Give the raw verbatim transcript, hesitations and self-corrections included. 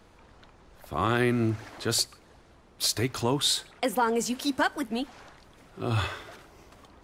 Fine. Just stay close. As long as you keep up with me. Uh...